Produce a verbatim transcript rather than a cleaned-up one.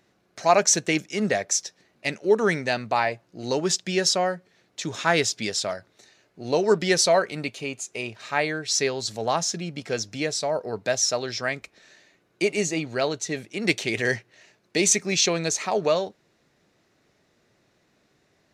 products that they've indexed and ordering them by lowest B S R to highest B S R. Lower B S R indicates a higher sales velocity because B S R, or best sellers rank, it is a relative indicator, basically showing us how well